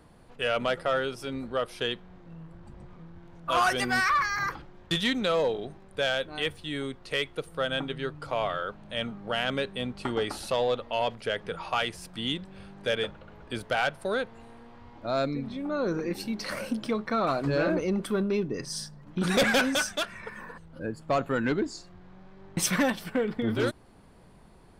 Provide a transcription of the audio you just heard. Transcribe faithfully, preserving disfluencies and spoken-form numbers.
Yeah, my car is in rough shape. Oh, been... Did you know that no. if you take the front end of your car and ram it into a solid object at high speed, that it is bad for it? Um, Did you know that if you take your car and yeah. ram it into Anubis, he loses? It's bad for Anubis? It's bad for Anubis.